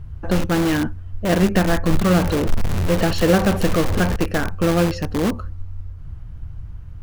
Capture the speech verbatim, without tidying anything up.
datoz baina herritarrak kontrolatu eta zelatatzeko praktika globalizatuok?